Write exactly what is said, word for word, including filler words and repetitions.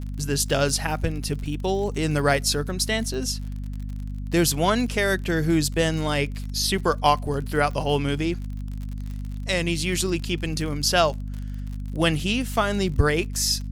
this does happen to people in the right circumstances. There's one character who's been, like, super awkward throughout the whole movie, and he's usually keeping to himself. When he finally breaks